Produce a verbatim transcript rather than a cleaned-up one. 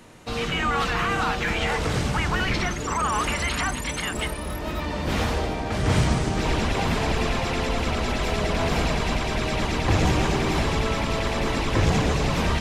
If you rather have our treasure, we will accept grog as a substitute.